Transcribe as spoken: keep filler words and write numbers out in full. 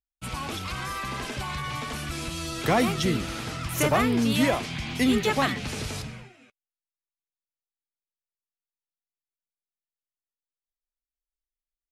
Gaijin Seven Year in Japan.